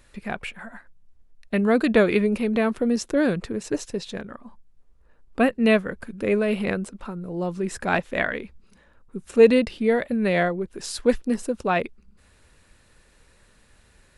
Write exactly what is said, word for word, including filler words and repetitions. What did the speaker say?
to capture her, and Rokudo even came down from his throne to assist his general. But never could they lay hands upon the lovely Sky Fairy, who flitted here and there with the swiftness of light.